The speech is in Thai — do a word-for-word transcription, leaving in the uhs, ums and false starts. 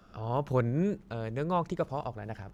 อ๋อผลเอ่อเนื้องอกที่กระเพาะออกแล้วนะครับ